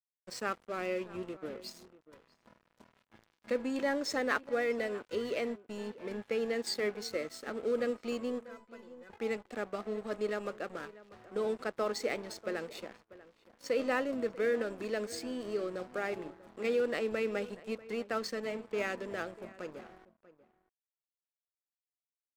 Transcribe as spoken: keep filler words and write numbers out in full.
sa Sapphire Universe. Kabilang sa na-acquire ng A and P Maintenance Services ang unang cleaning company na pinagtrabahuhan nilang mag-ama noong fourteen anyos pa lang siya. Sa ilalim ni Vernon bilang C E O ng Primate, ngayon ay may mahigit three thousand na empleyado na ang kumpanya.